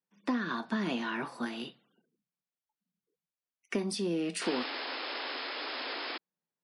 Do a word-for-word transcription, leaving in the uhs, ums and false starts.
大败而回。根据楚